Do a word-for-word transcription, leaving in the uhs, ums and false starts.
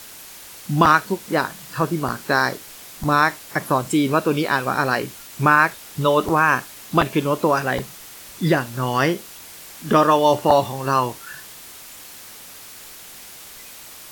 มาร์กทุกอย่างเท่าที่มาร์กได้มาร์กอักษรจีนว่าตัวนี้อ่านว่าอะไรมาร์กโน้ตว่ามันคือโน้ตตัวอะไรอย่างน้อยดรวฟของเรา